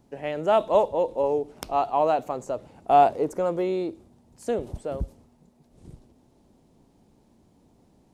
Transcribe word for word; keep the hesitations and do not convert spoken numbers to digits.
Your hands up. Oh, oh, oh. Uh, all that fun stuff. Uh, it's going to be soon, so...